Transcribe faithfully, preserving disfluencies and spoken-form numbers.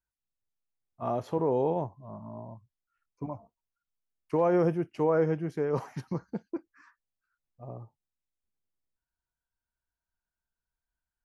아, 서로, 어, 좋아, 좋아요 해주, 좋아요 해주세요. 아,